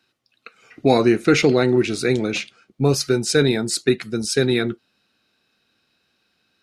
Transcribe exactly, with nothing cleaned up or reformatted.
While the official language is English, most Vincentians speak Vincentian.